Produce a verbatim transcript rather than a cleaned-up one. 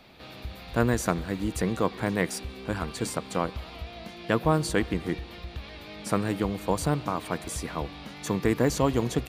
但係神係以整個 Plan X 去行出十災。有關水變血，神係用火山爆發嘅時候，從地底所湧出